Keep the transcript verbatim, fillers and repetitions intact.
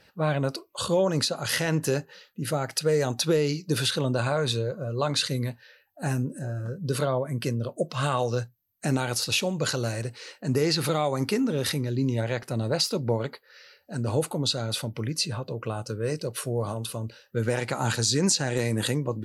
waren het Groningse agenten die vaak twee aan twee de verschillende huizen uh, langs gingen en uh, de vrouwen en kinderen ophaalden en naar het station begeleiden. En deze vrouwen en kinderen gingen linea recta naar Westerbork. En de hoofdcommissaris van politie had ook laten weten op voorhand van we werken aan gezinshereniging, wat